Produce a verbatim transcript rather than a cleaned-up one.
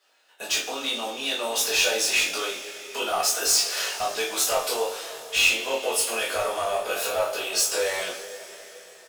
Începând din o mie nouă sute șaizeci și doi până astăzi, am degustat-o și vă pot spune că aroma mea preferată este